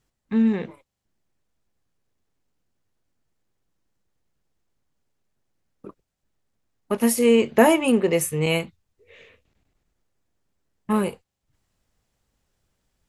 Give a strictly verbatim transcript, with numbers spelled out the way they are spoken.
うん。私、ダイビングですね。はい。